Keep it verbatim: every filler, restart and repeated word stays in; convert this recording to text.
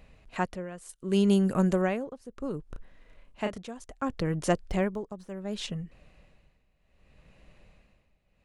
Hatteras, leaning on the rail of the poop, had just uttered that terrible observation.